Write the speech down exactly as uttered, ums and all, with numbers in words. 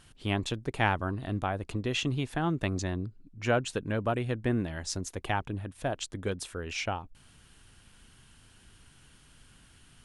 He entered the cavern, and by the condition he found things in, judged that nobody had been there since the captain had fetched the goods for his shop.